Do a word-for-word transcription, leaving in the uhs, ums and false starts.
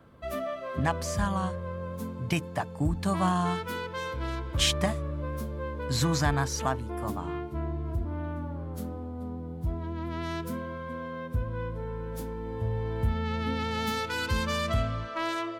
Napsala Dita Kůtová, čte Zuzana Slavíková.